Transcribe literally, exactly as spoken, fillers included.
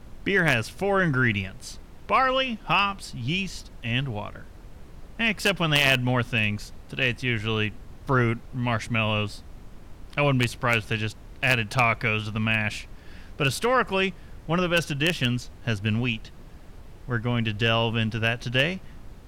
Beer has four ingredients: barley, hops, yeast, and water. Except when they add more things. Today it's usually fruit, marshmallows. I wouldn't be surprised if they just added tacos to the mash. But historically, one of the best additions has been wheat. We're going to delve into that today